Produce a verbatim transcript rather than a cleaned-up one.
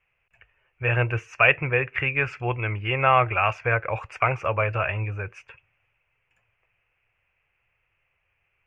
Während des Zweiten Weltkrieges wurden im Jenaer Glaswerk auch Zwangsarbeiter eingesetzt.